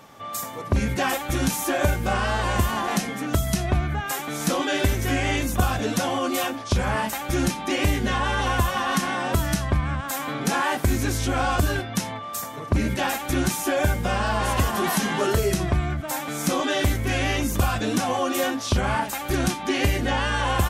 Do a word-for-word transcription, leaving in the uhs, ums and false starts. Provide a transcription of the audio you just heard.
But we've got to survive, to survive. So many things Babylonian try to deny. Life is a struggle, but we've got to survive. So many things Babylonian try to deny.